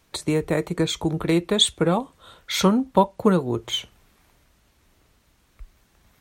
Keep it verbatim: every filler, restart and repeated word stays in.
Les dietètiques concretes, però, són poc coneguts.